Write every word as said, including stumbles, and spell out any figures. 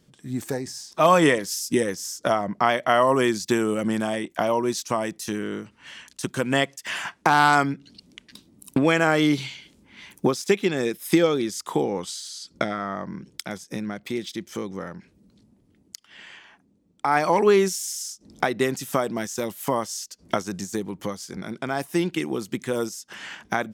you face? Oh, yes, yes. Um, I, I always do. I mean, I, I always try to to connect. Um, when I was taking a theories course um, as in my PhD program, I always identified myself first as a disabled person. And, and I think it was because I'd